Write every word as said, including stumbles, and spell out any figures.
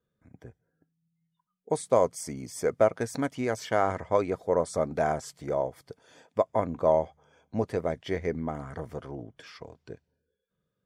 استاد سیس بر قسمتی از شهرهای خراسان دست یافت و آنگاه متوجه مرو رود شد.